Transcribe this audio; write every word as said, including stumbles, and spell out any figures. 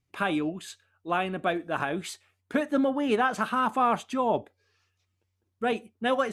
piles lying about the house. Put them away. That's a half-arsed job. Right, now let's